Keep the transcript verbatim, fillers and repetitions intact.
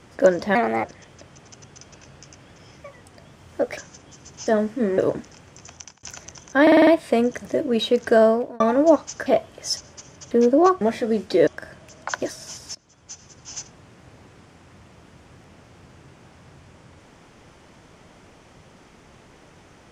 Go to town on that. Okay. So, hmm. I think that we should go on a walk. Okay, so do the walk. What should we do? Yes.